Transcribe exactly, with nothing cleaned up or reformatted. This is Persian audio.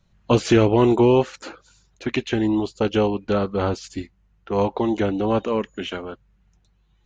آسیابان گفت تو که چنین مستجاب الدعوه هستی دعا کن گندمت آرد بشود.